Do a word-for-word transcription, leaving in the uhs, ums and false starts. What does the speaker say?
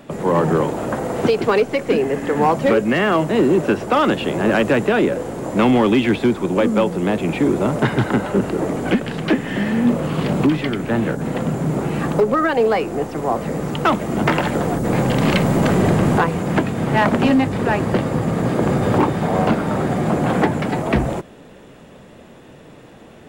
For our girl. C twenty sixteen, Mister Walters. But now, it's astonishing, I, I, I tell you. No more leisure suits with white belts and matching shoes, huh? Who's your vendor? Well, we're running late, Mister Walters. Oh. Bye. Yeah, see you next flight.